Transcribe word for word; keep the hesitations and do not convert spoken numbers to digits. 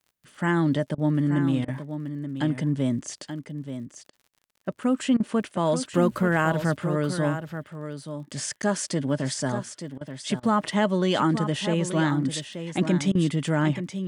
Frowned at the woman in the mirror, unconvinced. Unconvinced. Approaching footfalls Approaching broke her out of her perusal. Out of her perusal. Disgusted with herself, Disgusted with herself. She plopped heavily she onto plopped the chaise lounge, the chaise and continued to dry.